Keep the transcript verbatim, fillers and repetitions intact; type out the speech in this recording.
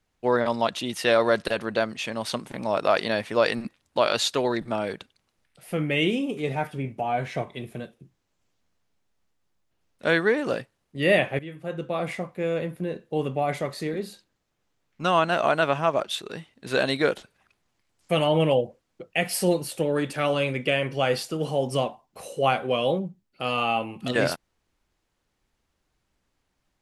story on like G T A or Red Dead Redemption or something like that. You know, if you like in like a story mode. For me, it'd have to be BioShock Infinite. Oh, really? Yeah, have you ever played the BioShock uh, Infinite or the BioShock series? No, I know I never have actually. Is it any good? Phenomenal. Excellent storytelling. The gameplay still holds up quite well. Um, at least Yeah.